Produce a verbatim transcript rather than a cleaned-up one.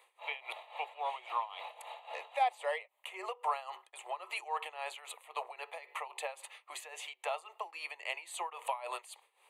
been performing drawing. That's right. Caleb Brown is one of the organizers for the Winnipeg protest who says he doesn't believe in any sort of violence